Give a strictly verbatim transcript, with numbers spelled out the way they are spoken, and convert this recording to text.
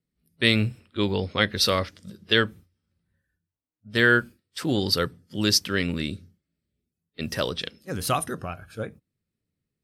Bing, Google, Microsoft, their their tools are blisteringly intelligent. Yeah, they're software products, right?